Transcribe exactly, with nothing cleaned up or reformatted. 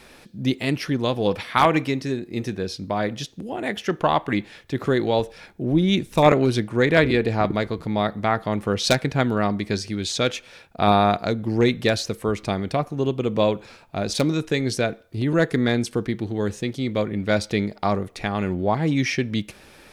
the entry level of how to get into, into this and buy just one extra property to create wealth, we thought it was a great idea to have Michael come back on for a second time around because he was such uh, a great guest the first time, and talk a little bit about uh, some of the things that he recommends for people who are thinking about investing out of town and why you should be